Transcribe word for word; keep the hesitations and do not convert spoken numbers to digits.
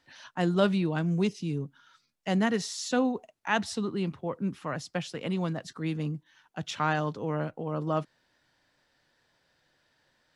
I love you. I'm with you. And that is so absolutely important for especially anyone that's grieving a child or, or a loved